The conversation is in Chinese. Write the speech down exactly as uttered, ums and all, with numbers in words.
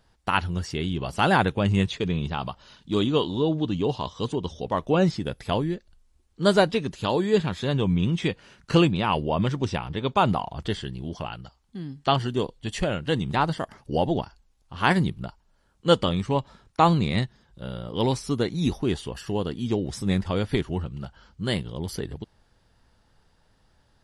达成个协议吧，咱俩这关系先确定一下吧，有一个俄乌的友好合作的伙伴关系的条约。那在这个条约上实际上就明确，克里米亚我们是不想，这个半岛这是你乌克兰的，嗯，当时就就确认这你们家的事儿，我不管，还是你们的。那等于说当年呃俄罗斯的议会所说的一九五四年条约废除什么的，那个俄罗斯也就不